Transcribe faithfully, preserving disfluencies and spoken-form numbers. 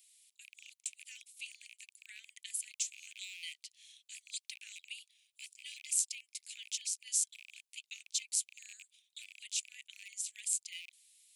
I walked without feeling the ground as I trod on it. I looked about me, with no distinct consciousness of what the objects were on which my eyes rested.